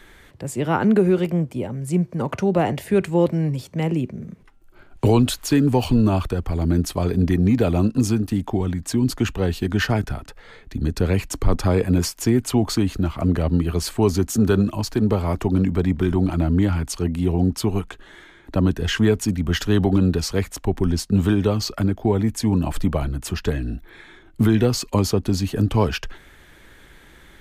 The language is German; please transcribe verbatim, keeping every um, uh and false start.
dass ihre Angehörigen, die am siebten Oktober entführt wurden, nicht mehr leben. Rund zehn Wochen nach der Parlamentswahl in den Niederlanden sind die Koalitionsgespräche gescheitert. Die Mitte-Rechts-Partei N S C zog sich nach Angaben ihres Vorsitzenden aus den Beratungen über die Bildung einer Mehrheitsregierung zurück. Damit erschwert sie die Bestrebungen des Rechtspopulisten Wilders, eine Koalition auf die Beine zu stellen. Wilders äußerte sich enttäuscht.